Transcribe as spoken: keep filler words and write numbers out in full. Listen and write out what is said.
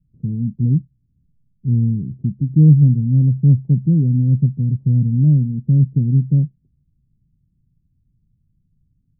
Según Play. Eh, si tú quieres mantener los juegos copia, ya no vas a poder jugar online. Y sabes que ahorita